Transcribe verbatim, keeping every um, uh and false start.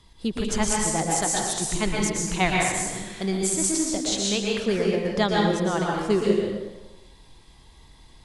He protested at such a stupendous comparison, and insisted that she make clear that the dummy was not included.